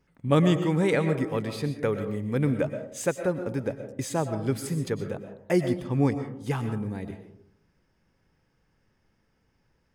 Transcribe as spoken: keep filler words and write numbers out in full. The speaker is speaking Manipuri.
ꯃꯃꯤ ꯀꯨꯝꯍꯩ ꯑꯃꯒꯤ ꯑꯣꯗꯤꯁꯟ ꯇꯧꯔꯤꯉꯩ ꯃꯅꯨꯡꯗ ꯁꯛꯇꯝ ꯑꯗꯨꯗ ꯏꯁꯥꯕꯨ ꯂꯨꯞꯁꯤꯟꯖꯕꯗ ꯑꯩꯒꯤ ꯊꯝꯃꯣꯏ ꯌꯥꯝꯅ ꯅꯨꯡꯉꯥꯏꯔꯦ꯫